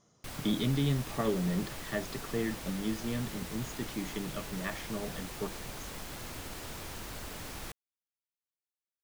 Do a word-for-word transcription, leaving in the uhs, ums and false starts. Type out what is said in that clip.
The Indian Parliament has declared the museum an institution of national importance.